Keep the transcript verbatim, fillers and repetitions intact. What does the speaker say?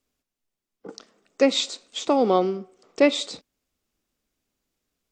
Test, Stallman, test.